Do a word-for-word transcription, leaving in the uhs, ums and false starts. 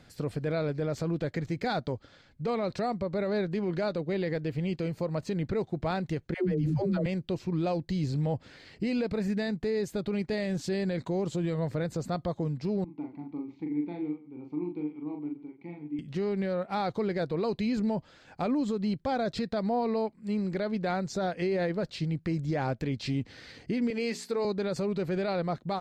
Il Ministro federale della Salute ha criticato Donald Trump per aver divulgato quelle che ha definito informazioni preoccupanti e prive di fondamento sull'autismo. Il presidente statunitense, nel corso di una conferenza stampa congiunta accanto al segretario della Salute Robert Kennedy Junior, ha collegato l'autismo all'uso di paracetamolo in gravidanza e ai vaccini pediatrici. Il ministro della Salute federale Mark